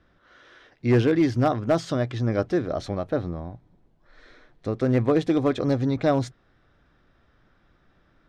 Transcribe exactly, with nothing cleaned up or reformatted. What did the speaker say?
I jeżeli zna, w nas są jakieś negatywy, a są na pewno, to, to nie boję się tego powiedzieć, one wynikają z